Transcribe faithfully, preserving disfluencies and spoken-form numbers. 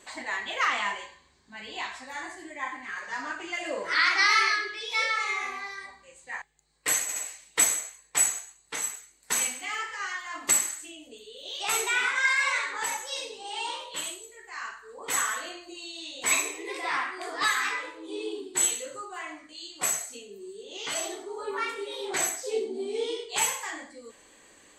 అక్షరాన్ని రాయాలి. మరి అక్షరాల సూర్యుడు ఆటని ఆడదామా పిల్లలు? ఎండాకాలం వచ్చింది, ఎండాకాలం వచ్చింది, ఎండుటాకు రాలింది, ఎండుటాకు రాలింది, ఎలుగుబంటి వచ్చింది, ఎలుగుబంటి వచ్చింది, ఎలుకను చూ